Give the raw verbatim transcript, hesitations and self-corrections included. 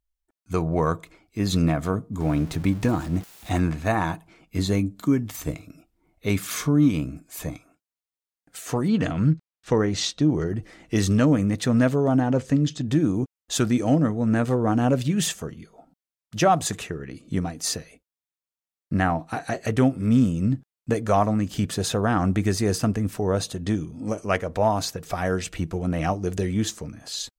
The work is never going to be done, and that is a good thing, a freeing thing. Freedom for a steward is knowing that you'll never run out of things to do, so the owner will never run out of use for you. Job security, you might say. Now, I, I don't mean that God only keeps us around because he has something for us to do, like a boss that fires people when they outlive their usefulness.